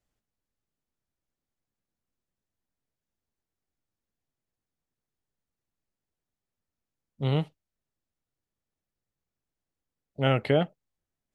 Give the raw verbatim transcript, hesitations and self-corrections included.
Mhm. Ja, okay.